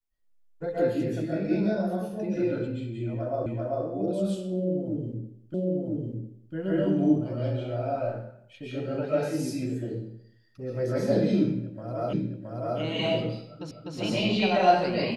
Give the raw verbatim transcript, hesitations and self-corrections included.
Porque fica ali na, na fronteira de, de Ala- de Alagoas com, com Pernambuco, né? Já chegando para Recife aí. É, mas é lindo, é mara- é É, maravilhoso. você indica ela também.